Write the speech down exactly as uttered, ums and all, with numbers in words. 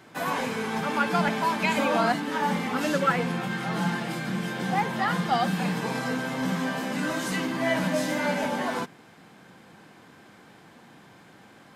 Oh my god, I can't get anywhere. I'm in the way. Where's that dog?